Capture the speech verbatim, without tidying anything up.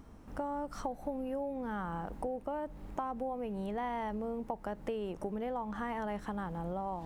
ก็เขาคงยุ่งอ่ะกูก็ตาบวมอย่างนี้แหละมึงปกติกูไม่ได้ร้องไห้อะไรขนาดนั้นหรอก